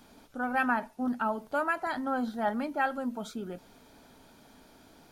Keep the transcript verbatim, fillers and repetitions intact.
Programar un autómata no es realmente algo imposible.